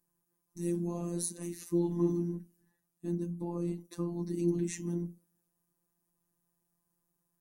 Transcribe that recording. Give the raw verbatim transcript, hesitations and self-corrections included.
There was a full moon, and the boy told the Englishman,